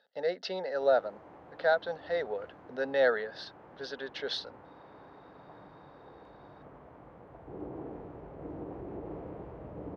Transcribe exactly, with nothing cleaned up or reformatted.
In eighteen eleven, the Captain Heywood of the Nereus visited Tristan.